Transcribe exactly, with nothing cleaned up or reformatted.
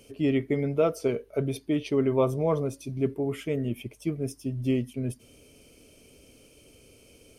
Такие рекомендации обеспечивали возможности для повышения эффективности деятельности